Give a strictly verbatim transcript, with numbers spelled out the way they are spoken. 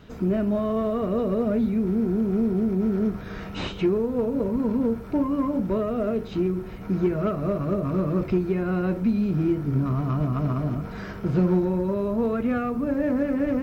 Не маю, що побачив, як я бідна, з горя